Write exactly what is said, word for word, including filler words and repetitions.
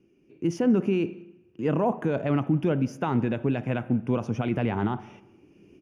essendo che il rock è una cultura distante da quella che è la cultura sociale italiana,